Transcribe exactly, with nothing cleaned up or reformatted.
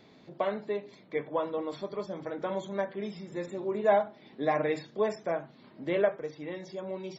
preocupante que cuando nosotros enfrentamos una crisis de seguridad, la respuesta de la presidencia municipal